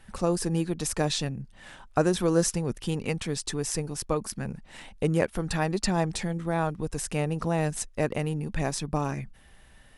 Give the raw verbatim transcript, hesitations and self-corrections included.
close and eager discussion. Others were listening with keen interest to a single spokesman, and yet from time to time turned round with a scanning glance at any new passer-by.